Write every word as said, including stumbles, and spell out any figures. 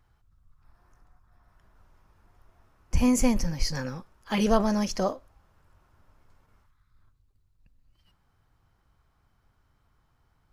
テンセントの人なの？アリババの人？